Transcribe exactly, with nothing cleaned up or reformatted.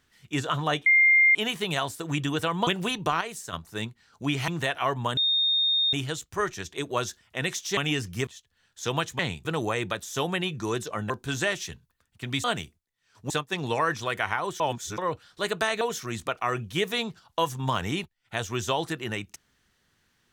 is unlike anything else that we do with our money. When we buy something, we have that our money has purchased. It was an exchange. Money is given. So much money given away, but so many goods are never possession. It can be money. Something large like a house or like a bag of groceries, but our giving of money has resulted in a